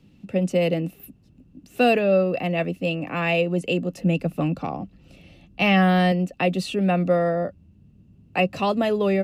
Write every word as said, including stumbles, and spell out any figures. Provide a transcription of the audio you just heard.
printed and f- photo and everything, I was able to make a phone call. And I just remember I called my lawyer